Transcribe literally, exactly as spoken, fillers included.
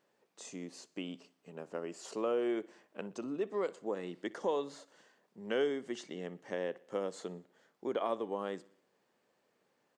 to speak in a very slow and deliberate way, because no visually impaired person would otherwise